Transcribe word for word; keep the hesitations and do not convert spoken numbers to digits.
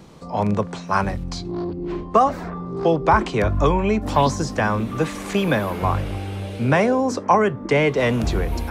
on the planet. But Wolbachia only passes down the female line. Males are a dead end to it,